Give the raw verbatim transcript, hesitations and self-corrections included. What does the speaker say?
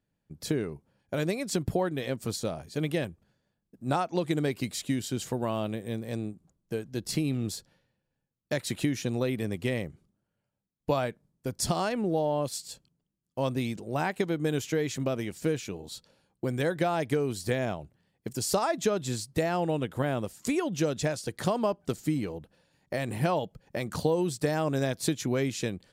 too. And I think it's important to emphasize, and again, not looking to make excuses for Ron and, and the, the team's execution late in the game. But the time lost on the lack of administration by the officials when their guy goes down, if the side judge is down on the ground, the field judge has to come up the field and help and close down in that situation